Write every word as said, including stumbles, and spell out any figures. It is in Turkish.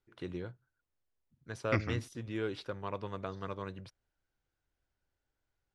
geliyor. Hı Mesela hı. Messi diyor işte Maradona, ben Maradona gibi